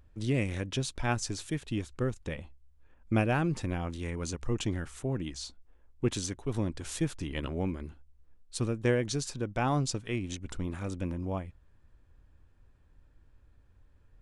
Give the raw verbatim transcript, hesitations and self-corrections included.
Thénardier had just passed his fiftieth birthday. Madame Thénardier was approaching her forties, which is equivalent to fifty in a woman, so that there existed a balance of age between husband and wife.